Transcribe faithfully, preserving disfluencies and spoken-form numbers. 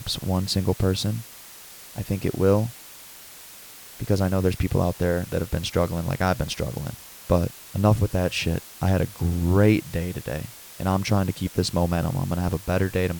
one single person. I think it will, because I know there's people out there that have been struggling like I've been struggling. But enough with that shit. I had a great day today, and I'm trying to keep this momentum. I'm going to have a better day